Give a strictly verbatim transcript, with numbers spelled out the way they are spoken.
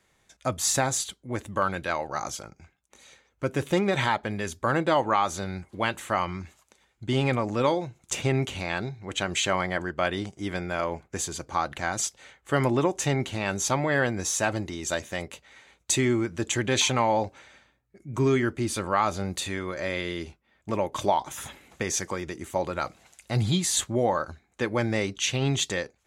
obsessed with Bernadelle Rozin. But the thing that happened is Bernadelle Rozin went from being in a little tin can, which I'm showing everybody, even though this is a podcast, from a little tin can somewhere in the seventies, I think, to the traditional glue your piece of rosin to a little cloth, basically, that you folded up. And he swore that when they changed it